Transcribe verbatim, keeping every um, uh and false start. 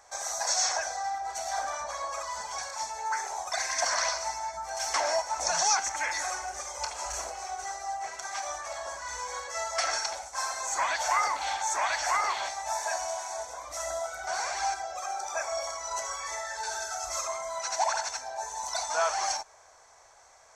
That was